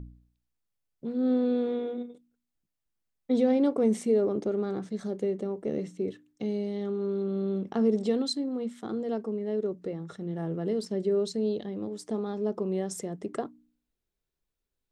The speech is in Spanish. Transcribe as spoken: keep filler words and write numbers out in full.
Mm, yo ahí no coincido con tu hermana, fíjate, tengo que decir. Em, a ver, yo no soy muy fan de la comida europea en general, ¿vale? O sea, yo soy, a mí me gusta más la comida asiática.